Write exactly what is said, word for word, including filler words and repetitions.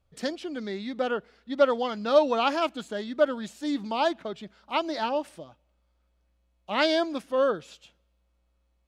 attention to me. You better, you better want to know what I have to say. You better receive my coaching. I'm the Alpha. I am the first.